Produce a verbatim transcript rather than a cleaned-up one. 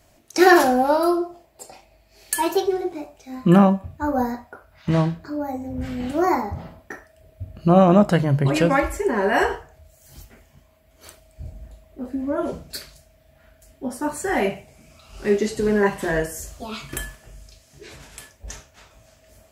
Don't. I take you in a picture. No. I'll work. No. I want to work. No, I'm not taking a picture. What are you writing, Ella? What have you wrote? What's that say? Are you just doing letters? Yeah.